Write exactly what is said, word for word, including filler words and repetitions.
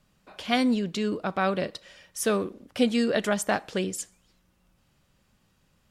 can you do about it? So can you address that, please?